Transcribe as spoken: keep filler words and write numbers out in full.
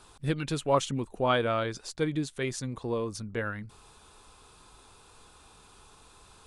The hypnotist watched him with quiet eyes, studied his face and clothes and bearing.